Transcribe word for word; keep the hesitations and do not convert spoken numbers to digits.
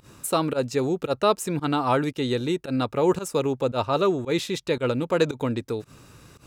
ಸಾಮ್ರಾಜ್ಯವು ಪ್ರತಾಪ್ ಸಿಂಹನ ಆಳ್ವಿಕೆಯಲ್ಲಿ ತನ್ನ ಪ್ರೌಢ ಸ್ವರೂಪದ ಹಲವು ವೈಶಿಷ್ಟ್ಯಗಳನ್ನು ಪಡೆದುಕೊಂಡಿತು.